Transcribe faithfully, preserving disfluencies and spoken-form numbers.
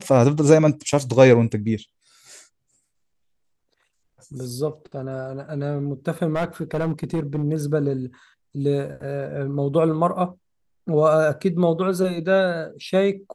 فهتفضل زي ما انت، مش عارف تتغير وانت كبير. بالظبط. انا انا انا متفق معاك في كلام كتير بالنسبه لل لموضوع المراه. واكيد موضوع زي ده شائك